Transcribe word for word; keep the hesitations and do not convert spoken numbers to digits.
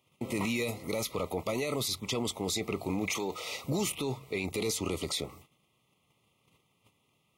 Día, gracias por acompañarnos. Escuchamos como siempre con mucho gusto e interés su reflexión.